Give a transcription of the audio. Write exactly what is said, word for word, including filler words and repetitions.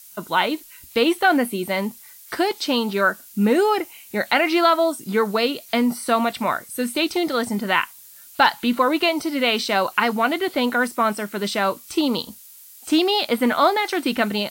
of life based on the seasons could change your mood, your energy levels, your weight, and so much more. So stay tuned to listen to that. But before we get into today's show, I wanted to thank our sponsor for the show, Teami. Teami is an all-natural tea company